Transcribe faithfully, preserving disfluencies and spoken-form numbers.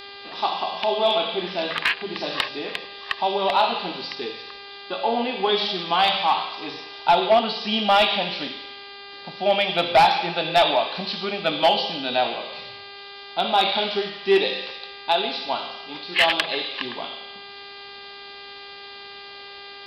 how, how, how well my predecessors, predecessors did, how well other countries did. The only wish in my heart is I want to see my country performing the best in the network, contributing the most in the network. And my country did it, at least once, in two thousand eight Q one.